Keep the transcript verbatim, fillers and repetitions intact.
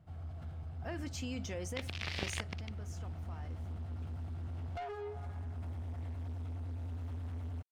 Over to you, Joseph, for September Stop five.